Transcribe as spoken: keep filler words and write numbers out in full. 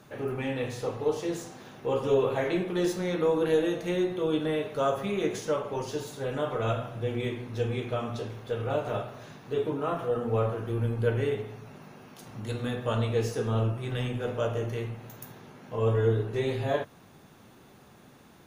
To remain extra cautious. और जो hiding place में ये लोग रह रहे थे तो इन्हें काफ़ी एक्स्ट्रा कॉशियस रहना पड़ा जब ये जब ये काम चल, चल रहा था। They could not run water during the day, दिन में पानी का इस्तेमाल भी नहीं कर पाते थे। और दे हैड